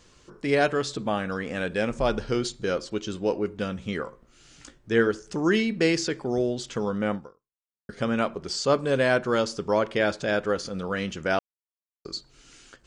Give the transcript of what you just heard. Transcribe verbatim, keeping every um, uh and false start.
the address to binary and identified the host bits, which is what we've done here. There are three basic rules to remember. You're coming up with the subnet address, the broadcast address, and the range of addresses.